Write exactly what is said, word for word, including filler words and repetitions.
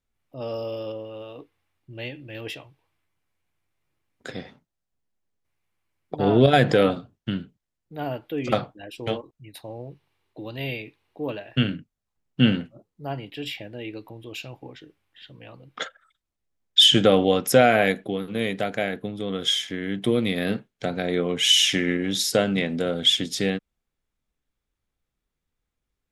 呃，没没有想过。OK，国那外的，嗯那对于你啊，来说，你从国内过来，嗯嗯。那你之前的一个工作生活是什么样的呢？是的，我在国内大概工作了十多年，大概有十三年的时间。